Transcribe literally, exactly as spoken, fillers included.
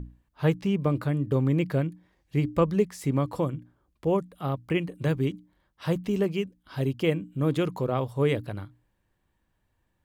ᱦᱟᱭᱛᱤ ᱵᱟᱝᱠᱷᱟᱱ Dominican republic ᱥᱤᱢᱟᱹ ᱠᱷᱚᱱ ᱯᱳᱨᱴᱼᱚᱼᱯᱨᱤᱱᱥ ᱫᱷᱟᱹᱵᱤᱡ ᱦᱟᱭᱛᱤ ᱞᱟᱹᱜᱤᱫ ᱦᱟᱨᱤᱠᱮᱱ ᱱᱚᱡᱚᱨ ᱠᱚᱨᱟᱣ ᱦᱳᱭ ᱟᱠᱟᱱᱟ ᱾